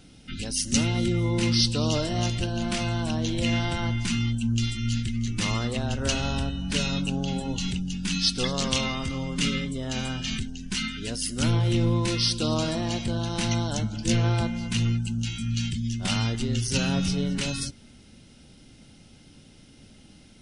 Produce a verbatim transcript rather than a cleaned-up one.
Я знаю, что это яд, но я рад тому, что он у меня. Я знаю, что этот гад обязательно